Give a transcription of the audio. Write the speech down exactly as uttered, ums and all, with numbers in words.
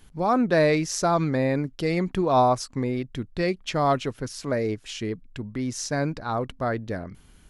One day some men came to ask me to take charge of a slave ship to be sent out by them.